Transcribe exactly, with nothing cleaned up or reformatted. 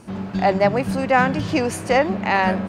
And then we flew down to Houston, and